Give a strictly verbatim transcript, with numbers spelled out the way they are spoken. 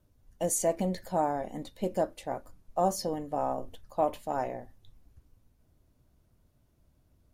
A second car and pickup truck, also involved, caught fire.